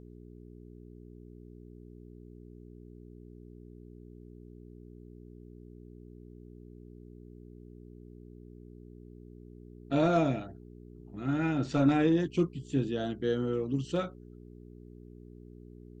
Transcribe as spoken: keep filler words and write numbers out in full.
Ha, ha, sanayiye çok gideceğiz yani B M W olursa.